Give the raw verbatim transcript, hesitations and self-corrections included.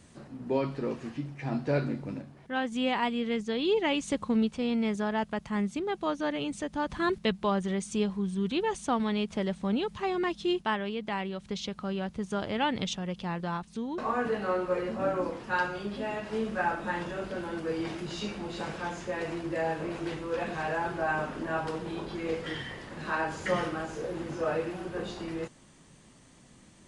با ترافیکی کمتر میکنه. راضیه علیرضایی رئیس کمیته نظارت و تنظیم بازار این ستاد هم به بازرسی حضوری و سامانه تلفنی و پیامکی برای دریافت شکایات زائران اشاره کرد و افزود: آرد نانوایی‌ها رو تامین کردیم و پنجاه تا نانوایی پیشی مشخص کردیم در رینگ دور حرم و نواحی که هر سال مسائل زائرین رو داشتیم.